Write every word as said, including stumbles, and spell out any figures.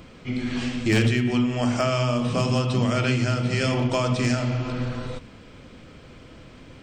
يجب المحافظة عليها في أوقاتها